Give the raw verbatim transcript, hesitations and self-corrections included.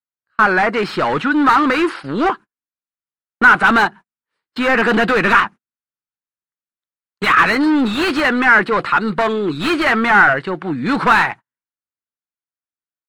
看来这小君王没服啊，那咱们接着跟他对着干。俩人一见面就谈崩，一见面就不愉快。